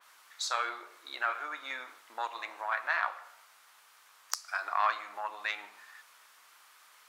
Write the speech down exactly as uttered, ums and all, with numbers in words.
So, you know, who are you modeling right now? And are you modeling